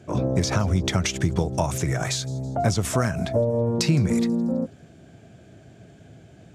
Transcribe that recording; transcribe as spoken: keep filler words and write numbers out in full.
is how he touched people off the ice, as a friend, teammate,